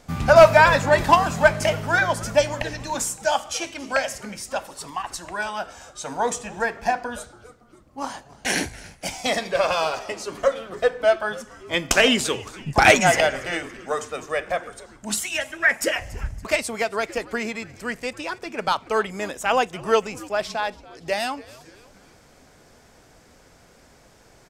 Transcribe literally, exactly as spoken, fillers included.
Hello guys, Ray Connors, Rep-Tec Grills. Today we're going to do a stuffed chicken breast. It's going to be stuffed with some mozzarella, some roasted red peppers. What? and, uh, and some roasted red peppers and basil. First thing I got to do, roast those red peppers. We'll see you at the Rec-Tec. Okay, so we got the Rec-Tec preheated to three fifty. I'm thinking about thirty minutes. I like to grill these flesh side down.